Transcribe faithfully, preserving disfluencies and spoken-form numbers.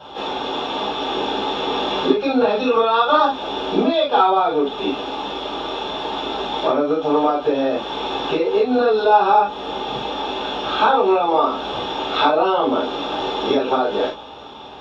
लेकिन नहजुल बलागा में एक आवाज उठती है और हज़रत फरमाते हैं कि इन्नल्लाह हर्रमा हरामन, ये अल्फाज है।